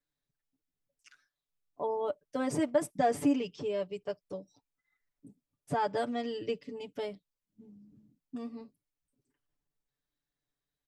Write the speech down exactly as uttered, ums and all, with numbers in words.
और तो ऐसे बस दस ही लिखी है अभी तक तो, ज्यादा मैं लिख नहीं पाई। हम्म हम्म